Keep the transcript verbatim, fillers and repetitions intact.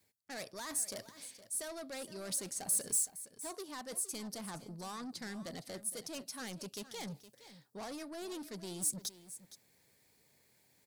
All right, last tip, celebrate your successes. Healthy habits tend to have long-term benefits that take time to kick in. While you're waiting for these,